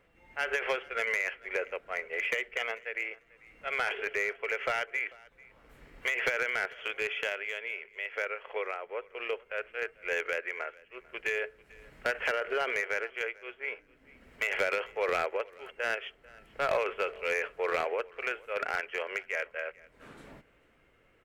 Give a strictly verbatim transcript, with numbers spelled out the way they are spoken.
هدف وصل ميختلة پایین شهید کلانتری و محصوله پل فردیس. محور مسعود شریانی محور خرم‌آباد پل لختت و اطلاع بعدی مسعود بوده و تردد هم محور جایگزین. محور خرم‌آباد کوه‌دشت و آزادراه خرم‌آباد پل زال انجام می‌گردد.